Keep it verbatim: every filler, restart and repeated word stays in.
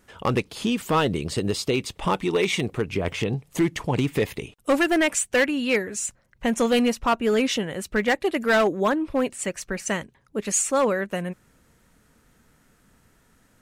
on the key findings in the state's population projection through twenty fifty. Over the next thirty years, Pennsylvania's population is projected to grow one point six percent, which is slower than in